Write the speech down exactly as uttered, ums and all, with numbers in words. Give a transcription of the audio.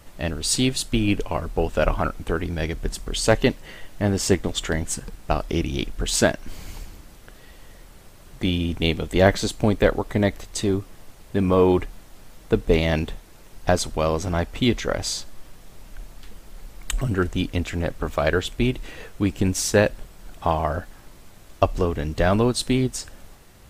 and receive speed are both at one hundred thirty megabits per second, and the signal strength's about eighty-eight percent. The name of the access point that we're connected to, the mode, the band, as well as an I P address. Under the internet provider speed, we can set our upload and download speeds,